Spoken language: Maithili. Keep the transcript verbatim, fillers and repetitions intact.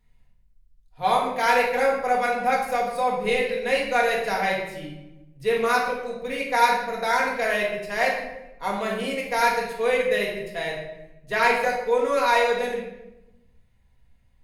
हम कार्यक्रम प्रबंधक सबसँ भेँट नहि करय चाहैत छी जे मात्र ऊपरी काज प्रदान करैत छथि आ महीन काज छोड़ि दैत छथि जाहिसँ कोनो आयोजन